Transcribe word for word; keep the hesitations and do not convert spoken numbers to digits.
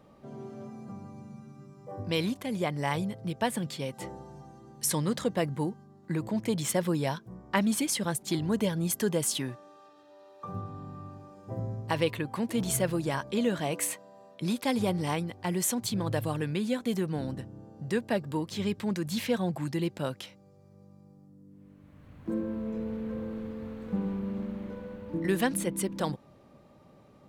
Mais l'Italian Line n'est pas inquiète. Son autre paquebot, le Conte di Savoia, a misé sur un style moderniste audacieux. Avec le Conte di Savoia et le Rex, l'Italian Line a le sentiment d'avoir le meilleur des deux mondes, deux paquebots qui répondent aux différents goûts de l'époque. Le vingt-sept septembre